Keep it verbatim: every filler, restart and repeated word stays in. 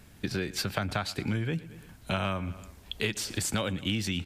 It's a, it's a fantastic movie. Um, it's it's not an easy